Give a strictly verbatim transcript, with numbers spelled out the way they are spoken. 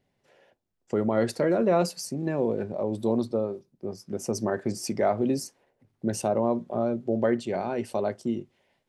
Foi o maior estardalhaço, assim, né? O- Os donos da- das- dessas marcas de cigarro, eles começaram a, a bombardear e falar que